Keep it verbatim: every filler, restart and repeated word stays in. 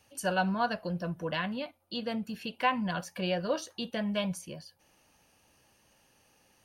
Analitza la moda contemporània identificant-ne els creadors i tendències.